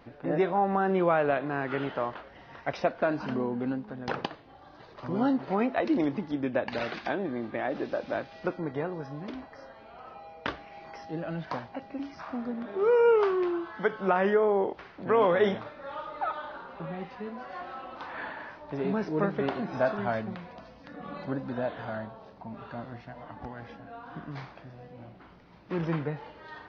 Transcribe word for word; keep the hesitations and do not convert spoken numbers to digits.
Hindi ko maniwala na ganito. Acceptance, bro. Ganun talaga. One point? I didn't even think you did that bad. I don't even think I did that bad. Look, Miguel was next. Next. Ilan ano siya? At least kung ganun. But layo. Bro, hey. Imagine. It was perfect. Be that hard. Would it be that hard kung ikaw or siya, ako or siya? Mm-mm. Kasi, you know. It would have been best.